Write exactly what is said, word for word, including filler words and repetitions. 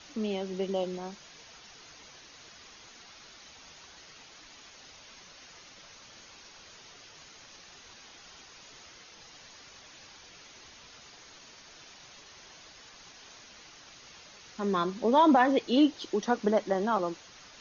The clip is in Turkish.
mıyız birilerine? Tamam. O zaman bence ilk uçak biletlerini alalım.